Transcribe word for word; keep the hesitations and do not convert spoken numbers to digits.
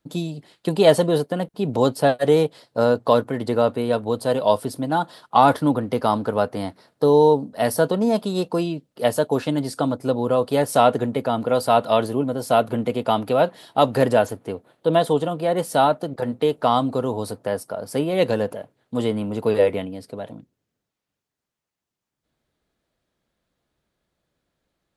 कि क्योंकि ऐसा भी हो सकता है ना कि बहुत सारे कॉर्पोरेट जगह पे या बहुत सारे ऑफिस में ना आठ नौ घंटे काम करवाते हैं। तो ऐसा तो नहीं है कि ये कोई ऐसा क्वेश्चन है जिसका मतलब हो रहा हो कि यार सात घंटे काम कराओ, सात आवर्स रूल, मतलब सात घंटे के काम के बाद आप घर जा सकते हो। तो मैं सोच रहा हूँ कि यार ये सात घंटे काम करो, हो सकता है इसका सही है या गलत है। मुझे नहीं, मुझे कोई आइडिया नहीं है इसके बारे में।